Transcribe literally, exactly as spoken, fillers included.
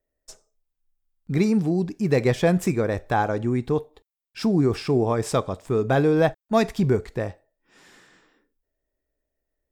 Greenwood idegesen cigarettára gyújtott, súlyos sóhaj szakadt föl belőle, majd kibökte.